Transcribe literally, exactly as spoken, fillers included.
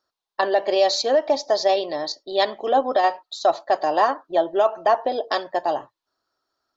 En la creació d'aquestes eines hi han col·laborat Softcatalà i el Blog d'Apple en català.